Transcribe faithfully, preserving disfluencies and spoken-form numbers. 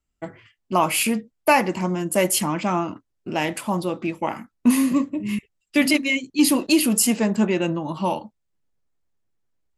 老师带着他们在墙上来创作壁画，就这边艺术艺术气氛特别的浓厚。